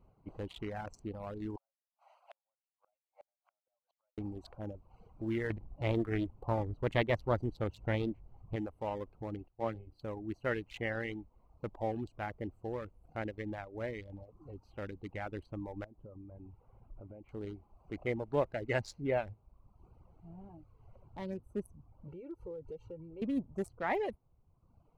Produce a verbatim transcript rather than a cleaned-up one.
because she asked, you know, are you writing these kind of weird, angry poems, which I guess wasn't so strange in the fall of twenty twenty. So we started sharing the poems back and forth kind of in that way, and it, it started to gather some momentum and eventually became a book, I guess. Yeah. Yeah. And it's this beautiful edition. Maybe describe it